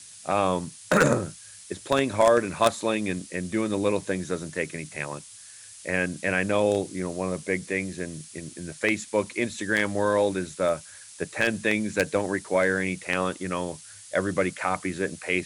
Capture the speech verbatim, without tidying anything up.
um, is playing hard and hustling and, and doing the little things doesn't take any talent. And and I know, you know, one of the big things in, in, in the Facebook, Instagram world is the the ten things that don't require any talent. You know, everybody copies it and pastes